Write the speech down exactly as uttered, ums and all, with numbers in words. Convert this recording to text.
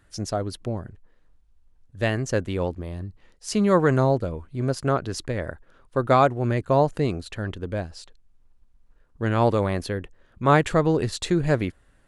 since I was born." "Then," said the old man, "Signor Rinaldo, you must not despair, for God will make all things turn to the best." Rinaldo answered, "My trouble is too heavy.